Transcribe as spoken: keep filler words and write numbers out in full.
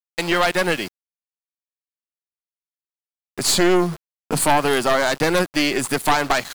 and your identity. It's who the Father is. Our identity is defined by